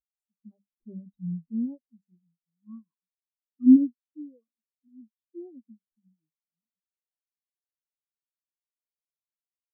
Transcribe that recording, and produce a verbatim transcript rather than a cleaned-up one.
much courage and dare to be alive. I made sure, made sure he came.